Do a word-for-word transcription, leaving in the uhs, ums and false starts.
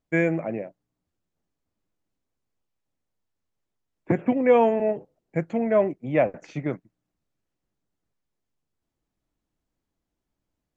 는 아니야. 대통령, 대통령이야, 지금.